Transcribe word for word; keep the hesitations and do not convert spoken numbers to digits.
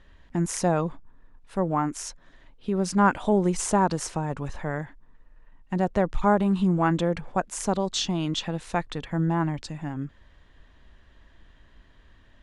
And so, for once, he was not wholly satisfied with her, and at their parting he wondered what subtle change had affected her manner to him.